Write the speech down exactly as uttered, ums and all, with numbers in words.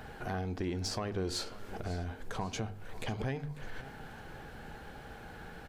and the Insiders uh, Karcher campaign.